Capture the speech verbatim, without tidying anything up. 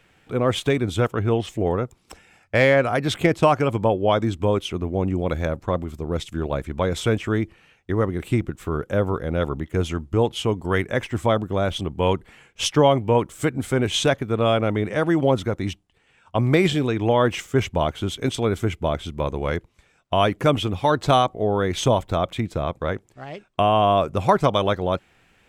in our state in Zephyrhills, Florida. And I just can't talk enough about why these boats are the one you want to have probably for the rest of your life. You buy a Century, you're probably going to keep it forever and ever because they're built so great. Extra fiberglass in the boat, strong boat, fit and finish, second to none. I mean, everyone's got these amazingly large fish boxes, insulated fish boxes, by the way. Uh, it comes in hard top or a soft top, T-top, right? Right. Uh, the hard top I like a lot.